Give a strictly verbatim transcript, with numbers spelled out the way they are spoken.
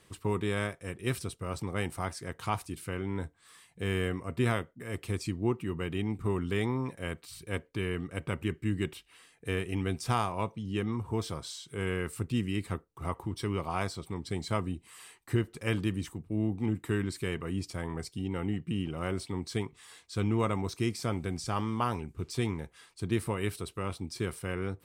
på, det er, at efterspørgselen rent faktisk er kraftigt faldende. Øhm, og det har Cathie Wood jo været inde på længe, at, at, øh, at der bliver bygget øh, inventar op hjemme hos os, øh, fordi vi ikke har, har kunnet tage ud og rejse og sådan nogle ting. Så har vi købt alt det, vi skulle bruge, nyt køleskab og isterningsmaskiner og ny bil og alle sådan nogle ting. Så nu er der måske ikke sådan den samme mangel på tingene, så det får efterspørgselen til at falde.